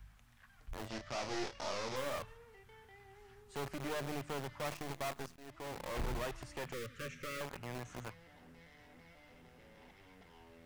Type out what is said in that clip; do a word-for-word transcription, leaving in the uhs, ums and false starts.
as you probably are aware of. So if you do have any further questions about this vehicle or would like to schedule a test drive, again, this is a